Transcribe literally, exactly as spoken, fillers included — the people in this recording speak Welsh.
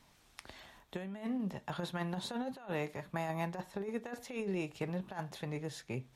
Dwi'n mynd achos mae'n noson Nadolig ac mae angen dathlu gyda'r teulu cyn i'r plant fynd i gysgu.